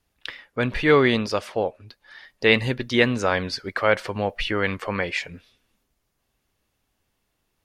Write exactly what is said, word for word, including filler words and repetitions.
When purines are formed, they inhibit the enzymes required for more purine formation.